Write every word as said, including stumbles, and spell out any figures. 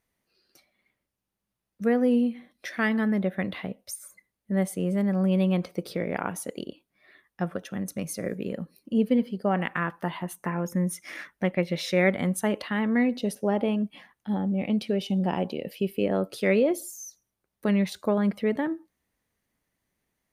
Really trying on the different types in the season and leaning into the curiosity of which ones may serve you. Even if you go on an app that has thousands, like I just shared, Insight Timer, just letting um, your intuition guide you. If you feel curious when you're scrolling through them,